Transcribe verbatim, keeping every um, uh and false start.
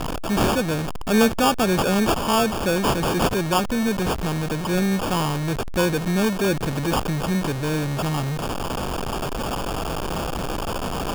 seven. Unless God by his own hard face assisted thus in the discomfort of German farm, which boded no good to the discontented William John.